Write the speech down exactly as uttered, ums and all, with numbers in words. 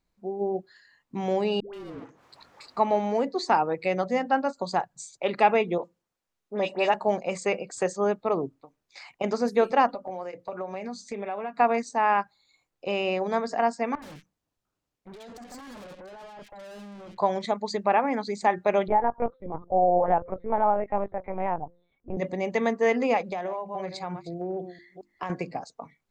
uh, muy, como muy, tú sabes, que no tiene tantas cosas, el cabello me queda con ese exceso de producto. Entonces yo trato como de, por lo menos, si me lavo la cabeza eh, una vez a la semana, yo esta semana me lo puedo lavar con, con un champú sin parabenos y sal, pero ya la próxima, o la próxima lavada de cabeza que me haga, independientemente del día, ya lo hago con el champú anticaspa.